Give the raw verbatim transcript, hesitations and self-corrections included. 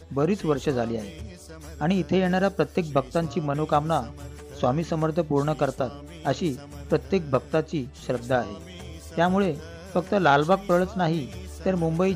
बरीच वर्ष झाली आहेत आणि इथे येणाऱ्या प्रत्येक भक्तांची मनोकामना स्वामी समर्थ पूर्ण करतात अशी प्रत्येक भक्ताची श्रद्धा आहे। त्यामुळे फक्त लालबाग परळच नाही तर मुंबई